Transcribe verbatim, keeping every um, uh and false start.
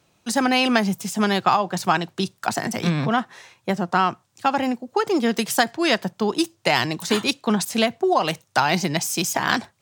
semmoinen ilmeisesti semmoinen, joka aukesi vaan niin pikkasen se ikkuna. Mm. Ja tota, kaveri niin kuitenkin jotenkin sai pujotettua itseään niin siitä ikkunasta silleen puolittain sinne sisään.